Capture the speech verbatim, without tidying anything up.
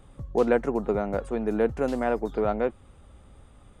ஒரு லெட்டர் கொடுத்துருக்காங்க. ஸோ இந்த லெட்டர் வந்து மேலே கொடுத்துருக்காங்க.